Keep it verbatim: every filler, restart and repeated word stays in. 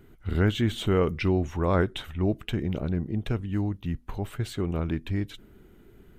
Regisseur Joe Wright lobte in einem Interview die Professionalität